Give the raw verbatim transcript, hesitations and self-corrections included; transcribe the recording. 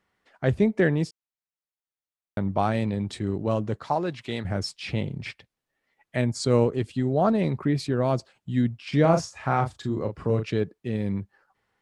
I think there needs to be buy-in into, well, the college game has changed. And so if you want to increase your odds, you just have to approach it in